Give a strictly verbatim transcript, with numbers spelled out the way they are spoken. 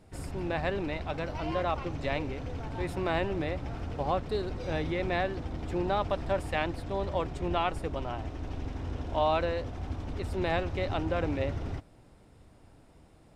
इस महल में अगर अंदर आप लोग जाएंगे तो इस महल में बहुत ये महल चूना पत्थर सैंडस्टोन और चुनार से बना है और इस महल के अंदर में